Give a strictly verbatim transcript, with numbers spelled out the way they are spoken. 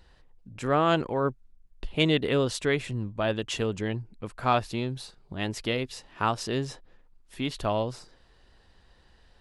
Drawn or painted illustration by the children of costumes, landscapes, houses, feast halls,